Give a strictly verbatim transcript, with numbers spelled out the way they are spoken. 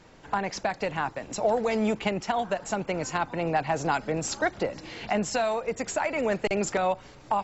unexpected happens, or when you can tell that something is happening that has not been scripted. And so it's exciting when things go off